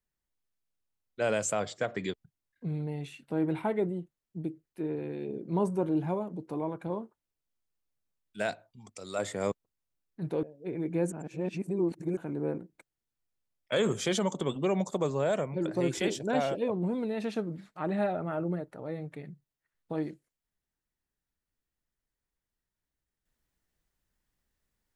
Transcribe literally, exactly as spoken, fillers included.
لا لا صعب، مش هتعرف تجيبها. ماشي. طيب الحاجة دي بت مصدر للهواء، بتطلع لك هواء؟ لا ما تطلعش هوا. انت قلت جهاز على شاشة دي وتجيب، خلي بالك. ايوه الشاشه، ما كنت بكبرها ممكن تبقى صغيره، ممكن حلو. هي طيب ش... شاشه ماشي، بتاع. ايوه، المهم ان هي شاشة بت- عليها معلومات او ايا كان. طيب